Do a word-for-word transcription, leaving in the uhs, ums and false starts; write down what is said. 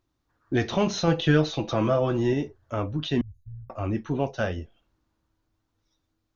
Les trente-cinq heures sont un marronnier, un bouc émissaire, un épouvantail.